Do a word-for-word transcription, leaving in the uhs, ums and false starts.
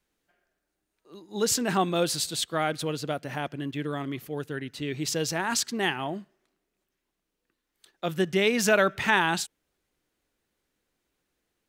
Listen to how Moses describes what is about to happen in Deuteronomy four thirty-two. He says, ask now of the days that are past